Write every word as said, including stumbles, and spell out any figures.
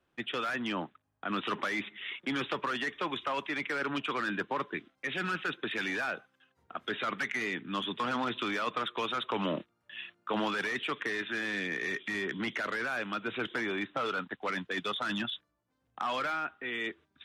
hecho daño a nuestro país. Y nuestro proyecto, Gustavo, tiene que ver mucho con el deporte. Esa es nuestra especialidad, a pesar de que nosotros hemos estudiado otras cosas como, como derecho, que es eh, eh, mi carrera, además de ser periodista durante cuarenta y dos años. Ahora, eh,